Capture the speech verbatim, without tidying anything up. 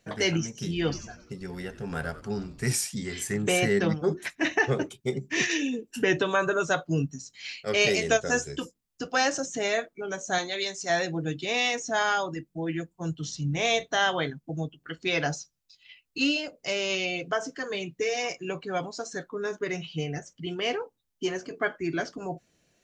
Déjame que, deliciosa. que yo voy a tomar apuntes y es en Ve, serio. tom- Ok, ve tomando los apuntes. ok, Eh, entonces, tú, entonces. tú puedes hacer la lasaña bien sea de boloñesa o de pollo con tocineta, bueno, como tú prefieras. Y eh, básicamente lo que vamos a hacer con las berenjenas, primero tienes que partirlas como